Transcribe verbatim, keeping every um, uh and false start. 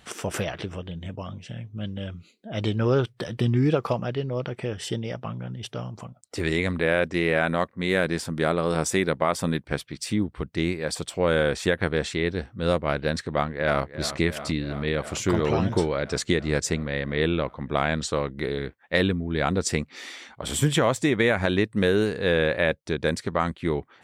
forfærdeligt for den her branche. Ikke? Men øh, er det noget, det nye, der kommer, er det noget, der kan genere bankerne i større omfang? Det ved jeg ikke, om det er. Det er nok mere af det, som vi allerede har set, og bare sådan et perspektiv på det. Altså tror jeg, at cirka hver sjette medarbejder i Danske Bank er beskæftiget ja, ja, ja, med at forsøge ja, at undgå, at der sker de her ting med A M L og compliance og øh, alle mulige andre ting. Og så synes jeg også, det er værd at have lidt med, øh, at Danske Bank jo